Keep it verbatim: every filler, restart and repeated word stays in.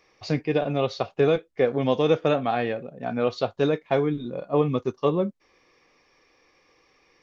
عشان كده انا رشحت لك، والموضوع ده فرق معايا يعني، رشحت لك حاول اول ما تتخرج